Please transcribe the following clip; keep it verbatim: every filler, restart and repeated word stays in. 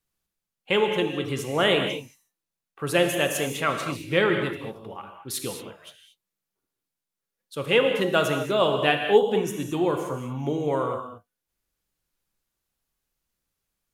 Hamilton, with his length, presents that same challenge. He's very difficult to block with skill players. So if Hamilton doesn't go, that opens the door for more